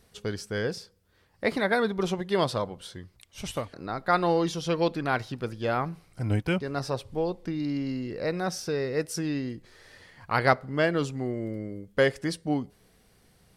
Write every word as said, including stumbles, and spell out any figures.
ποδοσφαιριστές έχει να κάνει με την προσωπική μας άποψη. Σωστό. Να κάνω ίσως εγώ την αρχή, παιδιά. Εννοείται. Και να σας πω ότι ένας έτσι αγαπημένος μου παίχτης που